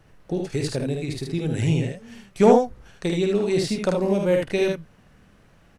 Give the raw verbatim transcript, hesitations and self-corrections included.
को फेस करने की स्थिति में नहीं है। क्यों कि ये लोग एसी कमरों में बैठ के